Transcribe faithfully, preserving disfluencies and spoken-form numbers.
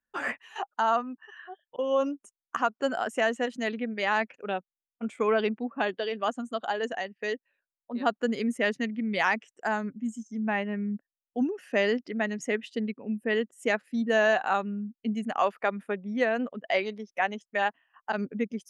Ähm, und habe dann a sehr, sehr schnell gemerkt oder Controllerin, Buchhalterin, was uns noch alles einfällt und Ja. habe dann eben sehr schnell gemerkt, ähm, wie sich in meinem Umfeld in meinem selbstständigen Umfeld sehr viele, ähm, in diesen Aufgaben verlieren und eigentlich gar nicht mehr, ähm, wirklich